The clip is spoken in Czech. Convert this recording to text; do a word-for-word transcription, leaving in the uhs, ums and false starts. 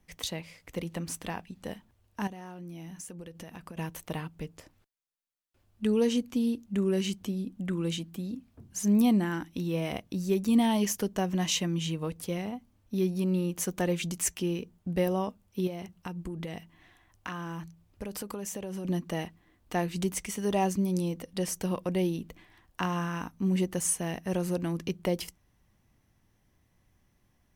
třech, který tam strávíte a reálně se budete akorát trápit. Důležitý, důležitý, důležitý. Změna je jediná jistota v našem životě. Jediný, co tady vždycky bylo, je a bude. A pro cokoliv se rozhodnete, tak vždycky se to dá změnit, jde z toho odejít a můžete se rozhodnout i teď.